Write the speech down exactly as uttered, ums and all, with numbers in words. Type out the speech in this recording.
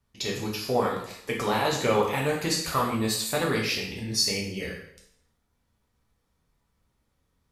which formed the Glasgow Anarchist Communist Federation in the same year.